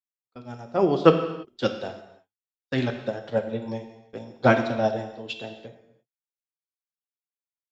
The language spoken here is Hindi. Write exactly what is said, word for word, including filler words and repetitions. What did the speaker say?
का गाना था वो सब चलता है। सही लगता है ट्रैवलिंग में कहीं गाड़ी चला रहे हैं तो उस टाइम पे।